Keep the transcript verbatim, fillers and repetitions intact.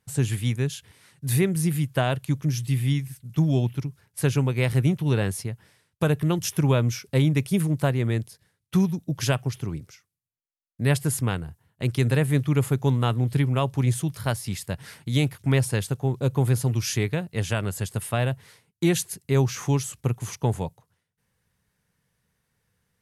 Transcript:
nossas vidas, devemos evitar que o que nos divide do outro seja uma guerra de intolerância, para que não destruamos, ainda que involuntariamente, tudo o que já construímos. Nesta semana, em que André Ventura foi condenado num tribunal por insulto racista e em que começa esta, a convenção do Chega, é já na sexta-feira, este é o esforço para que vos convoco.